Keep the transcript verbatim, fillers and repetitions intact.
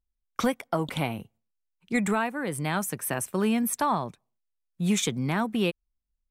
Click OK. Your driver is now successfully installed. You should now be able